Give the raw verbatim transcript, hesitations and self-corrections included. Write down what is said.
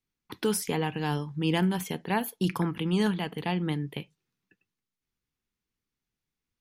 Abruptos y alargados, mirando hacia atrás y comprimidos lateralmente.